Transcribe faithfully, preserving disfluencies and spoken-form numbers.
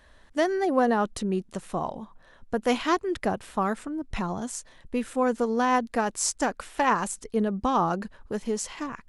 Then they went out to meet the foe, but they hadn't got far from the palace before the lad got stuck fast in a bog with his hack.